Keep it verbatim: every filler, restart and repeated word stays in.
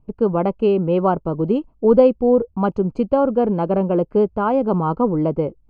க்கு வடக்கே மேவார் பகுதி, உதய்பூர் மற்றும் சித்தௌர்கர் நகரங்களுக்கு தாயகமாக உள்ளது.